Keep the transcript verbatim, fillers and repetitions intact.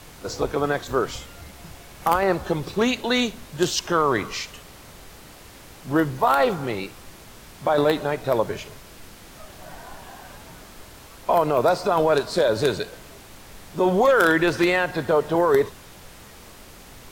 Let's look at the next verse. I am completely discouraged. Revive me by late night television. Oh no, that's not what it says, is it? The Word is the antidote to worry.